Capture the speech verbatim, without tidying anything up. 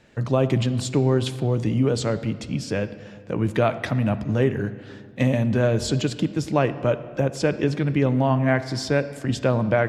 our glycogen stores for the U S R P T set that we've got coming up later. And uh, so just keep this light. But that set is going to be a long axis set, freestyle and back